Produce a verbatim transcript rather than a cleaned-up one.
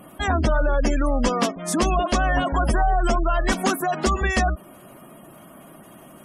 Yangala niluma, suwa maya kwa telo ngani fuse tumie.